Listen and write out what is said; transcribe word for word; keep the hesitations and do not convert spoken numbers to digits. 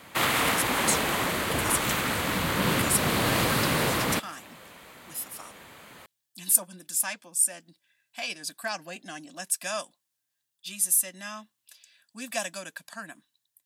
time with the Father. And so when the disciples said, hey, there's a crowd waiting on you, let's go, Jesus said, no, we've got to go to Capernaum.